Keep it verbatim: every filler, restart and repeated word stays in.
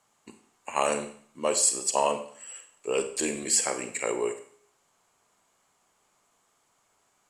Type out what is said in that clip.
home most of the time, but I do miss having co-work.